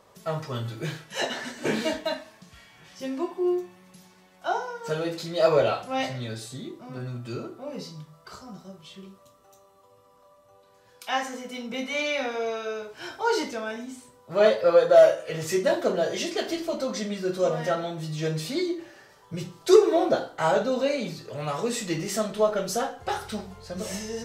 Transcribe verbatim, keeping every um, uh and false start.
un point deux. J'aime beaucoup. Oh. Ça doit être Kimi. Ah voilà, ouais. Kimi aussi, oh. De nous deux. Oh, j'ai une grande robe jolie. Ah, ça c'était une B D. Euh... Oh, j'étais en Alice. Ouais, ouais, bah, c'est dingue comme là. Juste la petite photo que j'ai mise de toi à ouais. l'enterrement de vie de jeune fille. Mais tout le monde a adoré. On a reçu des dessins de toi comme ça partout. Ça me...